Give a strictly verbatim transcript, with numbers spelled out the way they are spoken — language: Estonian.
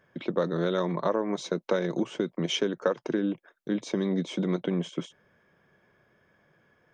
ütleb aga välja oma arvamuse, et ta ei usu, et Michelle Carteril üldse mingit südametunnistust.